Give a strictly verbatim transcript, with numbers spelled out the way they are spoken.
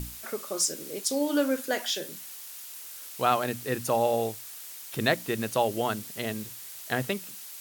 microcosm. It's all a reflection. Wow, and it, it's all connected and it's all one. And and I think